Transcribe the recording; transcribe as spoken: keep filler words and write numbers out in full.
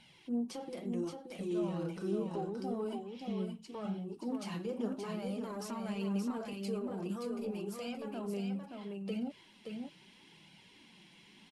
Ừ, chấp nhận được chấp nhận thì rồi ờ, thì cứ ờ, cố cứ thôi. cố Ừ, thôi chứ còn cũng chả còn biết được cũng chả biết ngày được nào sau ngày này, nào nếu mà sau thị này, nếu trường mà ổn thị hơn trường thì ổn mình hơn sẽ thì bắt đầu mình sẽ mình bắt đầu mình tính tính